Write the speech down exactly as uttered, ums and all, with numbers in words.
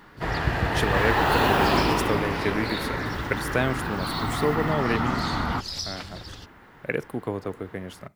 человека, который заставляет тебя двигаться. Представим, что у нас куча свободного времени. Ага. Редко у кого такое, конечно.